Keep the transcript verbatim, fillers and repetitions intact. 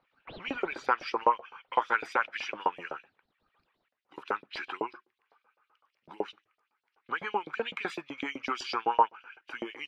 میدونستم شما آخر سر پیش ما میاد. گفتم چطور؟ گفت مگه ممکنه کسی دیگه ای جز شما توی این